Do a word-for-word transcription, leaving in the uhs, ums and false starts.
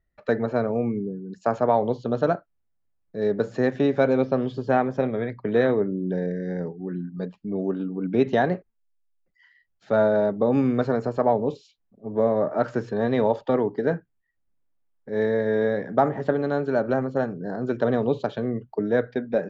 محتاج مثلا اقوم من الساعه سبعة ونص مثلا. آه، بس هي في فرق مثلا نص ساعه مثلا ما بين الكليه وال والمد... وال... والبيت يعني. فبقوم مثلا الساعه سبعة ونص، اغسل سناني وافطر وكده. آه، بعمل حساب ان انا انزل قبلها، مثلا انزل تمانية ونص عشان الكليه بتبدا